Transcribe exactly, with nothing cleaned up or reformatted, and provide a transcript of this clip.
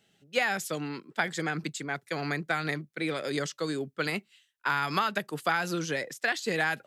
Ja som fakt, že mám piči matka momentálne pri Jožkovi úplne a mal takú fázu, že strašne rád